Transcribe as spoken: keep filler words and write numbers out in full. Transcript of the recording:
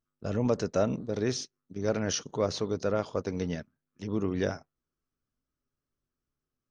Larunbatetan, berriz, bigarren eskuko azoketara joaten ginen, liburu bila.